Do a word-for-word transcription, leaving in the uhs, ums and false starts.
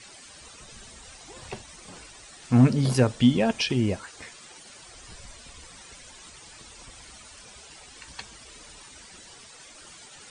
On ich zabija, czy jak?